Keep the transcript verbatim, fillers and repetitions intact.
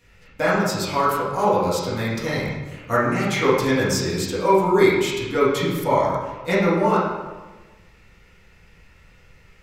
Balance is hard for all of us to maintain. Our natural tendency is to overreach, to go too far, and to want